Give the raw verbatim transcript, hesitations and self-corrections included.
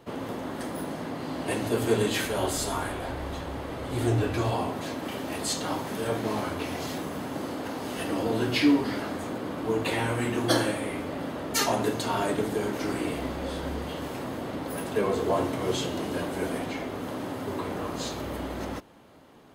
And the village fell silent. Even the dogs had stopped their barking. And all the children were carried away on the tide of their dreams. There was one person in that village